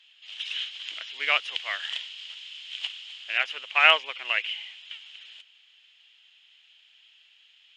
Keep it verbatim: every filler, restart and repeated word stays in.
That's what we got so far. And that's what the pile's looking like.